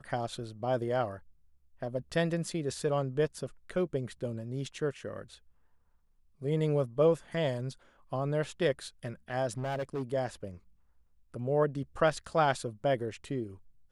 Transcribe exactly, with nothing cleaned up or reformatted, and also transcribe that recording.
workhouses by the hour have a tendency to sit on bits of coping stone in these churchyards, leaning with both hands on their sticks and asthmatically gasping. The more depressed class of beggars, too,